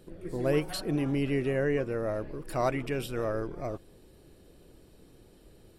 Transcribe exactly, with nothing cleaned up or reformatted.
lakes in the immediate area. There are cottages. There are, are